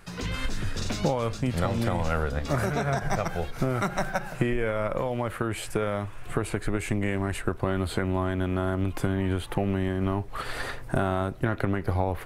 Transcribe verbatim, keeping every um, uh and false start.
Well, he told me. Don't tell him everything. Couple. Uh, he, uh, oh, my first uh, first exhibition game, actually, we're playing the same line in uh, Edmonton. He just told me, you know, uh, you're not going to make the Hall of